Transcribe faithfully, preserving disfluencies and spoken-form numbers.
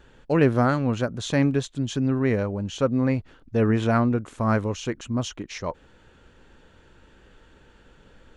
Olivain was at the same distance in the rear when suddenly there resounded five or six musket shots.